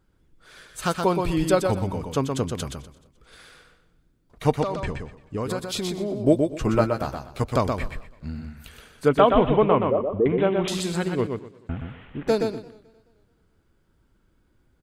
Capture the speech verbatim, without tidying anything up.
사건 피의자 검거 점점점 겹다운표 여자친구 목 졸랐다 겹다운표. 음. 다운표 두 번 나옵니다. 냉장고 시신 살인 것. 일단